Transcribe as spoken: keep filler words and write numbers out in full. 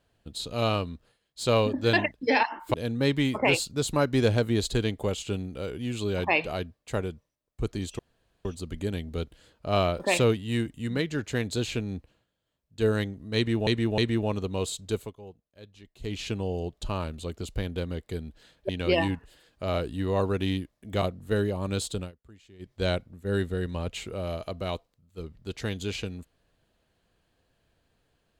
Um, so then, yeah. And maybe okay. this this might be the heaviest hitting question. Uh, usually, I okay. I try to put these towards the beginning, but uh, okay. so you you made your transition during maybe maybe maybe one of the most difficult educational times, like this pandemic, and you know yeah. you uh, you already got very honest, and I appreciate that very very much uh, about the the transition